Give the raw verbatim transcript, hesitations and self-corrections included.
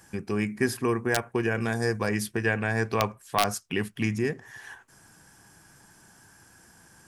तो इक्कीस फ्लोर पे आपको जाना है, बाईस पे जाना है, तो आप फास्ट लिफ्ट लीजिए।